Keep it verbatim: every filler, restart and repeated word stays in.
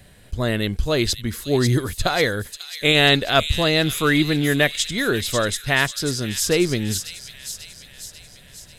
plan in place before you retire, and a plan for even your next year as far as taxes and savings.